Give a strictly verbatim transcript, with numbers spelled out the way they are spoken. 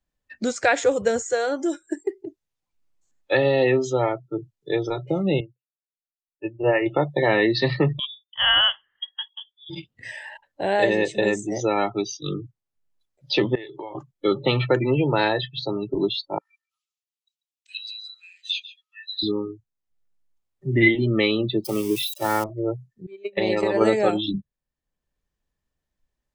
dos cachorros dançando. É, exato. Exatamente. Daí pra trás. Ai, gente, É, é mas é. bizarro, assim. Deixa eu ver, ó, eu tenho os quadrinhos mágicos também que eu gostava. Do Billy Mandy eu também gostava. Billy É, Mandy era Laboratório legal. de